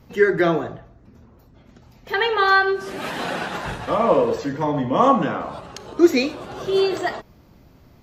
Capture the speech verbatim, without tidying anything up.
You're going. Coming, Mom. Oh, so you're calling me Mom now. Who's he? He's